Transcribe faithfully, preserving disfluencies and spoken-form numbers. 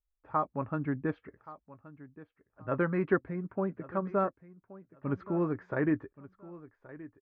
top one hundred districts. Top one hundred districts. Another major pain point that comes up when a school is excited to, when a school is excited to